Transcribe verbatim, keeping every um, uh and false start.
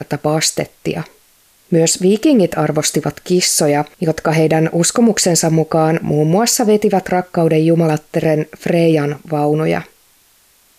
pastettia. Myös viikingit arvostivat kissoja, jotka heidän uskomuksensa mukaan muun muassa vetivät rakkauden jumalattaren Frejan vaunuja.